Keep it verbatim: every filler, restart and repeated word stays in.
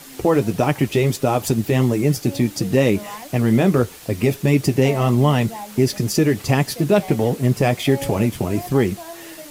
support of the Doctor James Dobson Family Institute today. And remember, a gift made today online is considered tax deductible in tax year twenty twenty-three.